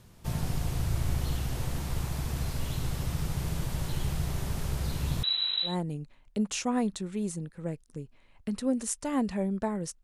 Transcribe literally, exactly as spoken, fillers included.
Planning and trying to reason correctly and to understand her embarrassed